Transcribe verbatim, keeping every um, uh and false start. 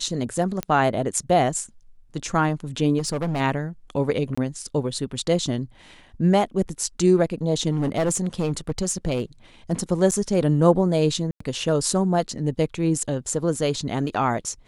fiction exemplified at its best the triumph of genius over matter, over ignorance, over superstition, met with its due recognition when Edison came to participate and to felicitate a noble nation that could show so much in the victories of civilization and the arts,